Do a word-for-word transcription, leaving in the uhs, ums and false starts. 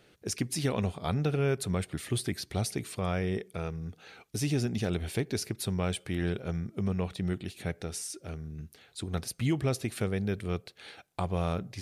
Es gibt sicher auch noch andere, zum Beispiel Flusstix plastikfrei. Ähm, sicher sind nicht alle perfekt. Es gibt zum Beispiel ähm, immer noch die Möglichkeit, dass ähm, sogenanntes Bioplastik verwendet wird. Aber die